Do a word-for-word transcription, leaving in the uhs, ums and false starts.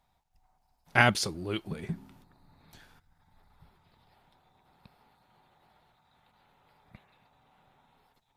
Absolutely.